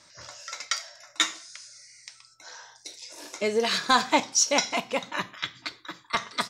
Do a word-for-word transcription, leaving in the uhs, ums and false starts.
Is it hot? Check.